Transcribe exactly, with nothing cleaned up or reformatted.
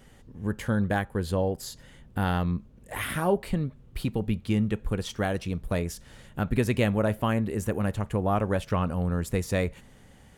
return back results. Um, how can people begin to put a strategy in place? Uh, because again, what I find is that when I talk to a lot of restaurant owners, they say,